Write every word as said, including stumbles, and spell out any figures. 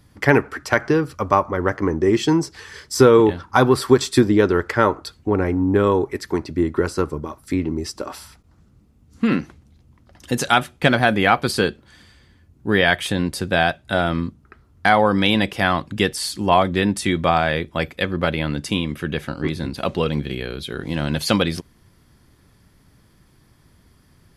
kind of protective about my recommendations. So yeah. I will switch to the other account when I know it's going to be aggressive about feeding me stuff. Hmm. It's I've kind of had the opposite reaction to that. Um, our main account gets logged into by like everybody on the team for different reasons, uploading videos or, you know, and if somebody's